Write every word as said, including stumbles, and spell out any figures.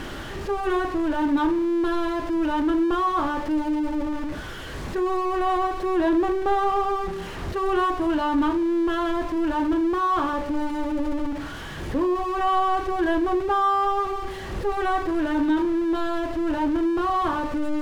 Tulo, tule mamma, tule mamma, tu. Tulo, tule mamma, tulo, tule mamma, tule mamma, tu. Tulo, tule mamma, tulo, tule mamma, tule mamma, tu.